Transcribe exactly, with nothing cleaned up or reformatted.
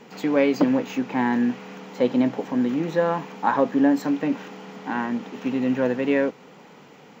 two ways in which you can take an input from the user. I hope you learned something, and if you did enjoy the video,